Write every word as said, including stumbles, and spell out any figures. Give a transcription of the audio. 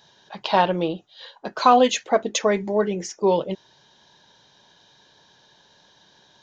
Academy, a college preparatory boarding school in